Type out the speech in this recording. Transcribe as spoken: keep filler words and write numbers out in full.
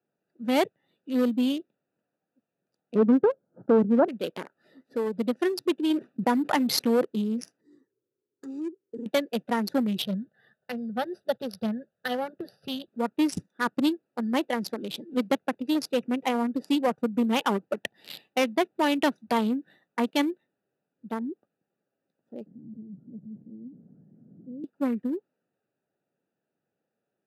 where you will be able to store your data. So the difference between dump and store is I've written a transformation, and once that is done, I want to see what is happening on my transformation. With that particular statement, I want to see what would be my output. At that point of time, I can dump like, equal to